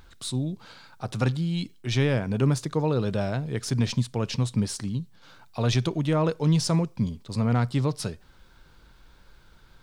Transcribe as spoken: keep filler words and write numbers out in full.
psů a tvrdí, že je nedomestikovali lidé, jak si dnešní společnost myslí, ale že to udělali oni samotní, to znamená ti vlci.